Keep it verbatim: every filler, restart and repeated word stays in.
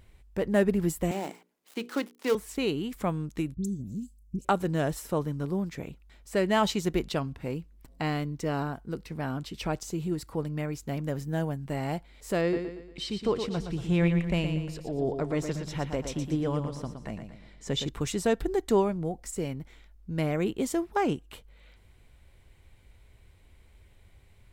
but nobody was there. She could still see from the other nurse folding the laundry. So now she's a bit jumpy and uh, looked around. She tried to see who was calling Mary's name. There was no one there. So she, she thought, thought she must be hearing things, or a resident had their T V on or something. So she pushes open the door and walks in. Mary is awake.